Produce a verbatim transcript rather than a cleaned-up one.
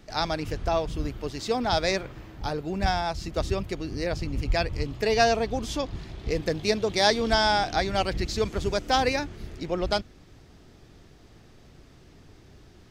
Ha manifestado su disposición a ver alguna situación que pudiera significar entrega de recursos, entendiendo que hay una, hay una restricción presupuestaria y por lo tanto